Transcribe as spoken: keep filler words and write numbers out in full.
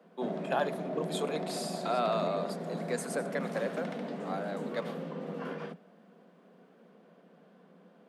عارف البروفيسور اكس؟ اه الجاسوسات كانوا ثلاثة وجابهم